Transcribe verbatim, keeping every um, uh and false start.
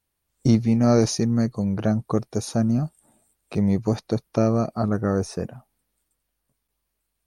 Y vino á decirme con gran cortesanía, que mi puesto estaba á la cabecera.